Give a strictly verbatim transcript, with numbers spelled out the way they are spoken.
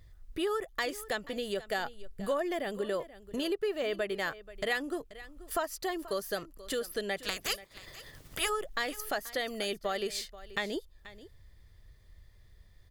pure ice company యొక్క గోళ్ల రంగులో నిలిపివేయబడిన రంగు ఫస్ట్ టైం కోసం చూస్తున్నట్లయితే pure ice first time nail polish అని